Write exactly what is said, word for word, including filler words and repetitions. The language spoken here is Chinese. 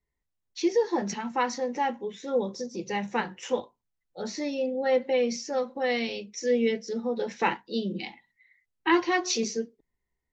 其实很常发生在不是我自己在犯错，而是因为被社会制约之后的反应。诶，啊，它其实